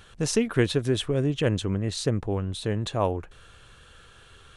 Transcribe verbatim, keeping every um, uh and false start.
The secret of this worthy gentleman is simple and soon told.